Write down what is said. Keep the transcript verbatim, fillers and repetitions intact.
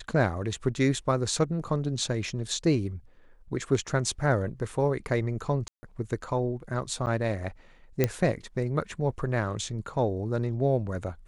cloud is produced by the sudden condensation of steam, which was transparent before it came in contact with the cold outside air, the effect being much more pronounced in cold than in warm weather.